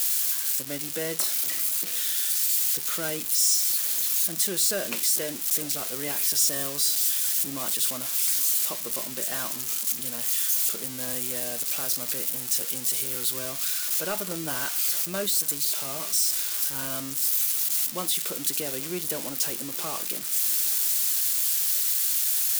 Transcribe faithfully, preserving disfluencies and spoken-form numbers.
the Medibed, the crates, and to a certain extent things like the reactor cells. You might just want to pop the bottom bit out and, you know, put in the uh, the plasma bit into into here as well. But other than that, most of these parts, um, once you put them together, you really don't want to take them apart again.